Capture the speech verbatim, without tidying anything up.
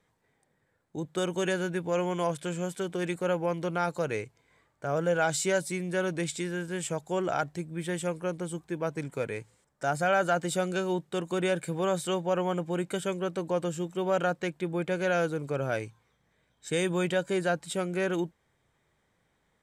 উত্তর কোরিয়া যদি পরমাণু অস্ত্রশস্ত্র তৈরি করা বন্ধ না করে তাহলে রাশিয়া চীন যেন দেশটিতে সকল আর্থিক বিষয় সংক্রান্ত চুক্তি বাতিল করে। তাছাড়া জাতিসংঘে উত্তর কোরিয়ার ক্ষেপণাস্ত্র ও পরমাণু পরীক্ষা সংক্রান্ত গত শুক্রবার রাতে একটি বৈঠকের আয়োজন করা হয়। সেই বৈঠকেই জাতিসংঘের